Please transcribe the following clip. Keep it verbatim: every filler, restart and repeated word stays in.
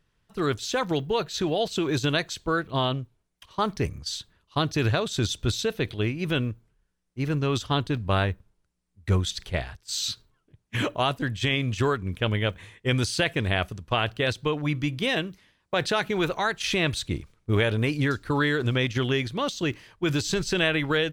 Author of several books, who also is an expert on hauntings, haunted houses specifically, even, even those haunted by ghost cats. Author Jane Jordan coming up in the second half of the podcast. But we begin by talking with Art Shamsky, who had an eight-year career in the major leagues, mostly with the Cincinnati Reds.